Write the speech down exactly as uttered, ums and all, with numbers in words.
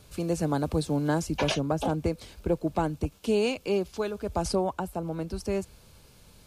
fin de semana pues una situación bastante preocupante. ¿Qué eh, fue lo que pasó hasta el momento ustedes?